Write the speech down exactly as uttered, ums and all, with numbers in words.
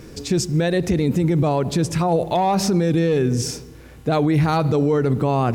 just meditating, thinking about just how awesome it is that we have the Word of God.